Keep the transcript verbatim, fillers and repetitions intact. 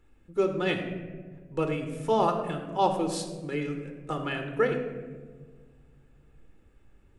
Good man, but he thought an office made a man great.